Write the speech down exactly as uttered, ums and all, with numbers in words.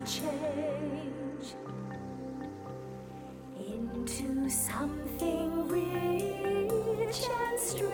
change into something rich and strange.